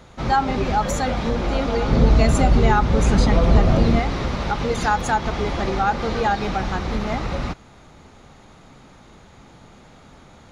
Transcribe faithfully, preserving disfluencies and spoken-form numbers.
में भी अवसर ढूंढते हुए वो कैसे अपने आप को सशक्त करती है, अपने साथ साथ अपने परिवार को भी आगे बढ़ाती है।